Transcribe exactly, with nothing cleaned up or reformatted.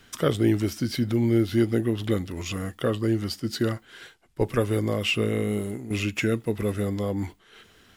Z każdej inwestycji dumny z jednego względu, że każda inwestycja poprawia nasze życie, poprawia nam